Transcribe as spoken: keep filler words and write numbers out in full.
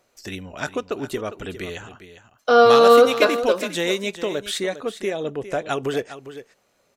streamov. Ako to u teba prebieha? Uh, Mala si niekedy pocit, že je niekto lepší ako ty, alebo tak? Alebo že